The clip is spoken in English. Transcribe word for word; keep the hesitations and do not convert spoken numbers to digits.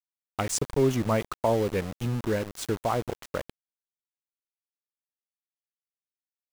I suppose you might call it an inbred survival trait.